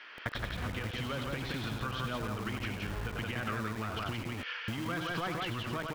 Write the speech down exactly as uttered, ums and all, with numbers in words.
Against U S bases and personnel in the region that began early last week. U S strikes reflect